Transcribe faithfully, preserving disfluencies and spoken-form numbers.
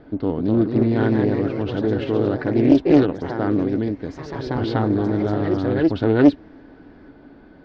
Negli ultimi anni ero responsabile solo dell'accademia, quest'anno ovviamente passando nella responsabilità di